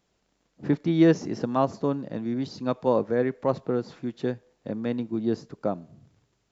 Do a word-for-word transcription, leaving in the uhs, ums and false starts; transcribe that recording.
fifty years is a milestone and we wish Singapore a very prosperous future and many good years to come